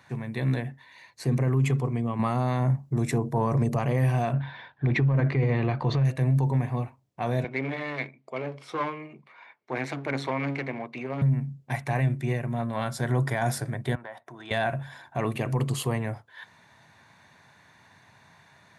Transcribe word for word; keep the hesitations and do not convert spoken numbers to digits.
¿Tú me entiendes? Siempre lucho por mi mamá, lucho por mi pareja, lucho para que las cosas estén un poco mejor. A ver, dime cuáles son pues esas personas que te motivan a estar en pie, hermano, a hacer lo que haces, ¿me entiendes? A estudiar, a luchar por tus sueños.